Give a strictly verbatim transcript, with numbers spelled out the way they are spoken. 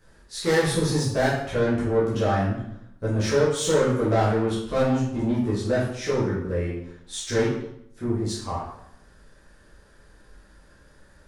Scarce was his back turned toward the giant, than the short sword of the latter was plunged beneath his left shoulder blade, straight through his heart.